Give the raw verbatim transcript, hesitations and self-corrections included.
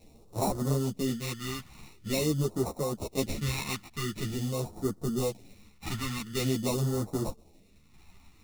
Pragnę tej wody, dla jednych jest to odskocznia, a cztery siedemnaście, tego siedem genialnie się